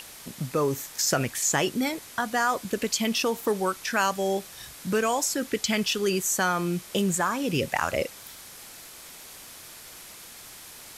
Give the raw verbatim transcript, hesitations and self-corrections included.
both some excitement about the potential for work travel, but also potentially some anxiety about it.